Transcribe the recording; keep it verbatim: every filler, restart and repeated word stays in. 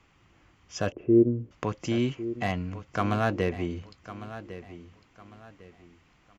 Sachin, Potti and Kamaladevi.